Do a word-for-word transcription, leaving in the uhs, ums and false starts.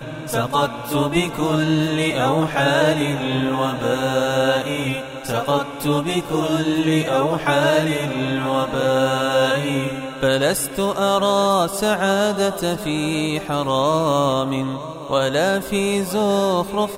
سقطت بكل أوحال الوباء سقطت بكل أوحال الوباء فلست أرى سعادة في حرام ولا في زخرف